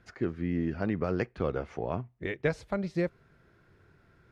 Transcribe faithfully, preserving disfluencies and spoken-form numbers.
wie Hannibal Lecter davor. Das fand ich sehr